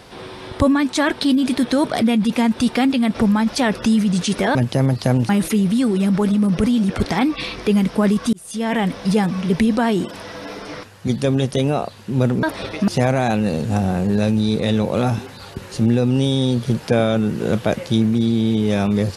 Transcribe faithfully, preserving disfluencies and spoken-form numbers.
Pemancar kini ditutup dan digantikan dengan pemancar T V digital macam-macam My Freeview yang boleh memberi liputan dengan kualiti siaran yang lebih baik. Kita boleh tengok siaran ha, lagi elok lah. Sebelum ni kita dapat T V yang biasa.